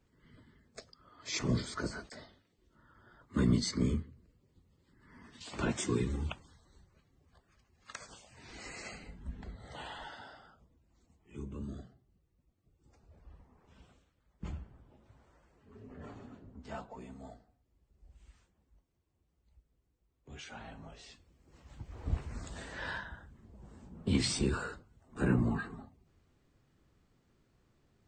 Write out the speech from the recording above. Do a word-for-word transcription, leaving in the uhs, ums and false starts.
Що можу сказати? Ми міцні. Працюємо. Любимо. Дякуємо. Пишаємось. І всіх переможемо.